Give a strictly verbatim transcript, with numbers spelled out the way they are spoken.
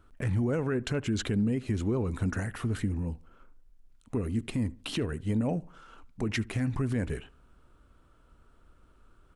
and whoever it touches can make his will and contract for the funeral. Well, you can't cure it, you know, but you can prevent it.